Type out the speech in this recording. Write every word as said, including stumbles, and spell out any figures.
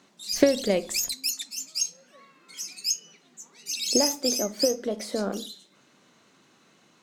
Filmplex. Lass dich auf Filmplex hören.